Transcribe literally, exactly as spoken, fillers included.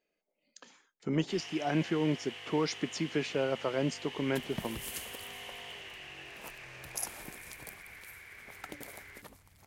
Für mich ist die Einführung sektorspezifischer Referenzdokumente vom